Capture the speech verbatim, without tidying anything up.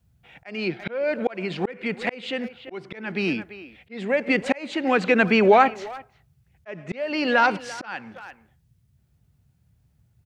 And he heard what his reputation was going to be. His reputation was going to be what? A dearly loved son.